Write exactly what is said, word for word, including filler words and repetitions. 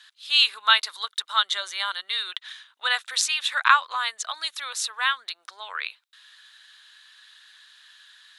He who might have looked upon Josiana nude would have perceived her outlines only through a surrounding glory.